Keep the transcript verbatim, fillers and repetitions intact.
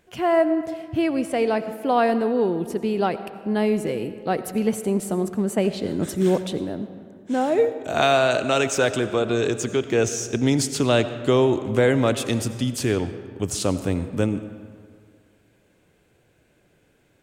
Um, here we say like a fly on the wall, to be like nosy, like to be listening to someone's conversation or to be watching them. No? Uh, not exactly, but uh, it's a good guess. It means to like go very much into detail with something, then